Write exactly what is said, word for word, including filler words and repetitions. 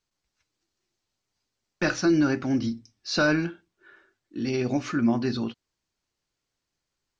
Personne ne répondit, seuls les ronflements des autres.